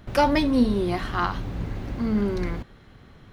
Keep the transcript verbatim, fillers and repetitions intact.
ก็ไม่มีค่ะอืม